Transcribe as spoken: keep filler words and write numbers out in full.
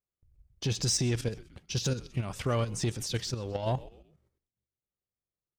just to see if it, just to, you know, throw it and see if it sticks to the wall.